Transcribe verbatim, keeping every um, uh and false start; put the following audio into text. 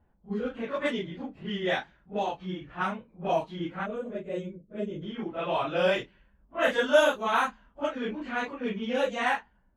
คุณเอิร์ธแกก็เป็นอย่างนี้ทุกทีอ่ะบอกกี่ครั้งบอกกี่ครั้งว่าทำไมแกเป็นอย่างนี้อยู่ตลอดเลยเมื่อไหร่จะเลิกวะคนอื่นผู้ชายคนอื่นมีเยอะแยะ